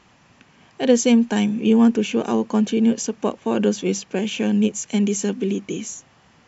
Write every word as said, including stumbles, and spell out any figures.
at the same time we want to show our continued support for those with special needs and disabilities